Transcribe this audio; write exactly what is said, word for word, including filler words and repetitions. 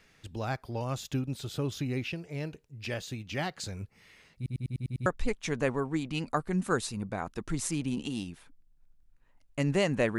Black Law Students Association, and Jesse Jackson. A picture they were reading or conversing about the preceding eve. And then they